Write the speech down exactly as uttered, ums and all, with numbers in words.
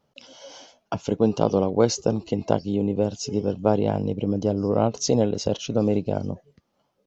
Ha frequentato la Western Kentucky University per vari anni prima di arruolarsi nell'esercito americano.